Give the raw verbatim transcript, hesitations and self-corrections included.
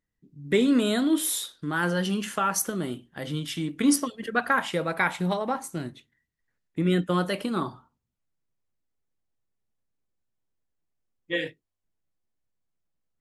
Bem menos, mas a gente faz também. A gente, principalmente abacaxi, abacaxi rola bastante. Pimentão até que não. É.